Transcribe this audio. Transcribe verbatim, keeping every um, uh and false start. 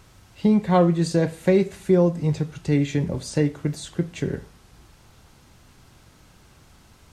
He encourages a faith-filled interpretation of sacred scripture.